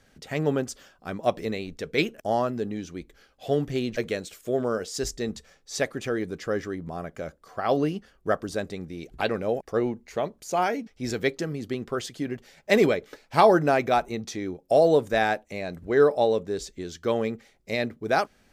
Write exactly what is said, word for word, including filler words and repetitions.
entanglements. I'm up in a debate on the Newsweek homepage against former Assistant Secretary of the Treasury Monica Crowley, representing the, I don't know, pro-Trump side. He's a victim. He's being persecuted. Anyway, Howard and I got into all of that and where all of this is going. And without